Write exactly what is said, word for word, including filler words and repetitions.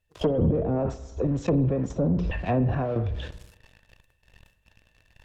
for the arts in Saint Vincent and have